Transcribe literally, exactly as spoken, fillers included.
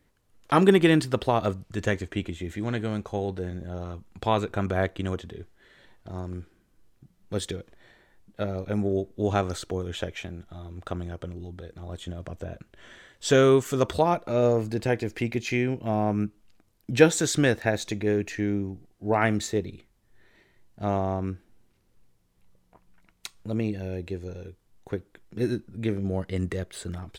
I'm going to get into the plot of Detective Pikachu. If you want to go in cold and uh, pause it, come back, you know what to do. Um, let's do it. Uh, and we'll we'll have a spoiler section um, coming up in a little bit, and I'll let you know about that. So for the plot of Detective Pikachu, um, Justice Smith has to go to Rhyme City. Um, let me uh, give a quick, give a more in-depth synopsis.